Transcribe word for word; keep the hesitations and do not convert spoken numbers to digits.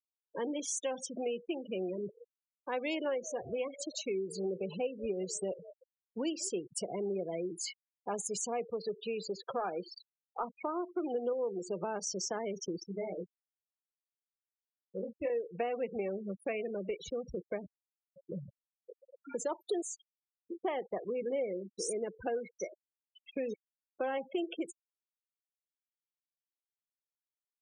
And this started me thinking, and I realised that the attitudes and the behaviours that we seek to emulate as disciples of Jesus Christ are far from the norms of our society today. So bear with me, I'm afraid I'm a bit short of breath. It's often said that we live in a post-truth, but I think it's